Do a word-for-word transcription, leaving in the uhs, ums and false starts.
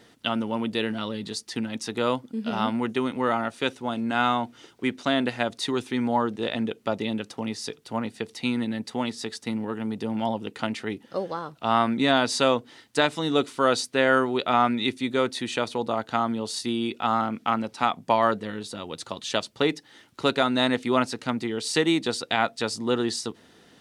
on the one we did in L A just two nights ago. Mm-hmm. Um, we're doing we're on our fifth one now. We plan to have two or three more the end by the end of twenty fifteen, and in twenty sixteen we're going to be doing them all over the country. Oh wow! Um, yeah, so definitely look for us there. We, um, if you go to chefs world dot com, you'll see um, on the top bar there's uh, what's called Chef's Plate. Click on that. If you want us to come to your city, just at just literally. Su-